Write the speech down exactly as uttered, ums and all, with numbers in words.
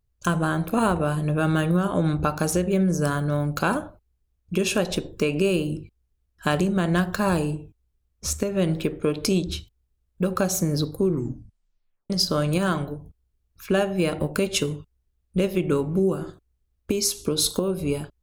Abantu aba nibamanywa omu mpaka z'ebyemizaano nka Joshua Cheptegei, Halima Nakai, Stephen Kiprotich, Dorcas Nzukuru, Dennis Onyango, Flavia Okecho, David Obua, Peace Proscovia,